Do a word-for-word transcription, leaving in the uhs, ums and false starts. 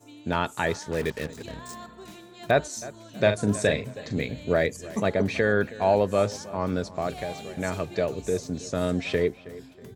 not isolated incidents. That's that's insane to me, right? Like, I'm sure all of us on this podcast right now have dealt with this in some shape,